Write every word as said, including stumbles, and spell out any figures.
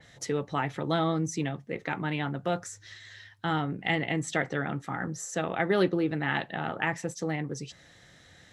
to apply for loans, you know, if they've got money on the books, um, and, and start their own farms. So I really believe in that. Uh, access to land was a